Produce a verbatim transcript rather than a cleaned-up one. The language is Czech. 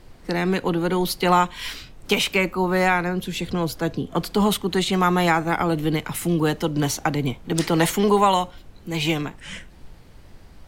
které mi odvedou z těla těžké kovy a nevím, co všechno ostatní. Od toho skutečně máme jádra a ledviny a funguje to dnes a denně. Kdyby to nefungovalo, nežijeme.